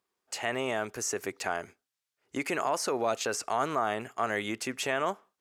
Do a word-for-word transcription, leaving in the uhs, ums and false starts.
ten a.m. Pacific Time. You can also watch us online on our YouTube channel,